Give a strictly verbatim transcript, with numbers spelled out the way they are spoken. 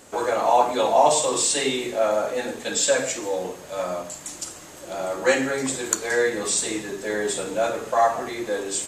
We're going to all, you'll also see uh, in the conceptual uh, uh, renderings that are there, you'll see that there is another property that is